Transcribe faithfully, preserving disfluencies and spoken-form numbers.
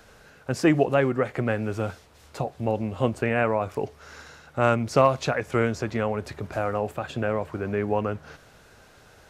and see what they would recommend as a top modern hunting air rifle. Um, so I chatted through and said, you know, I wanted to compare an old-fashioned air rifle with a new one, and